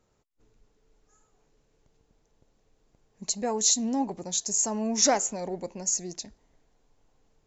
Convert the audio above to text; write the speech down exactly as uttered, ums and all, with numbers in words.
у тебя очень много потому что ты самый ужасный робот на свете